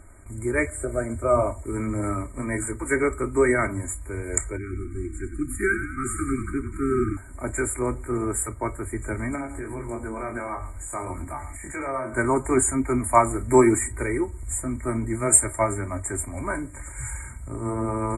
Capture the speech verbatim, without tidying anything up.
direct se va intra în, în execuție. Cred că doi ani este perioada de execuție, astfel încât acest lot să poată fi terminat. E vorba de Oradea Salonta. Și celelalte loturi sunt în fază doi și trei, sunt în diverse faze în acest moment.